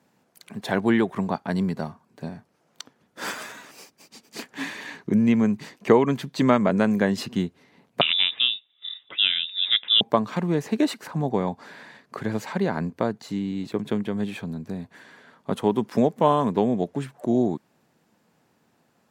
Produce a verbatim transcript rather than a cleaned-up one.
잘 보려고 그런 거 아닙니다. 네. 은님은 겨울은 춥지만 만난 간식이 빵 하루에 세 개씩 사 먹어요. 그래서 살이 안 빠지 점점점 해주셨는데 아, 저도 붕어빵 너무 먹고 싶고